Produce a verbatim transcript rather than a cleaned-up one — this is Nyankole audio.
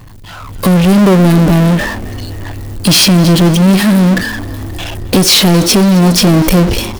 Orurembo rw'Ambarara, ishengero ry'ihanga, ekishaayi ky'enyuma ky'entebe.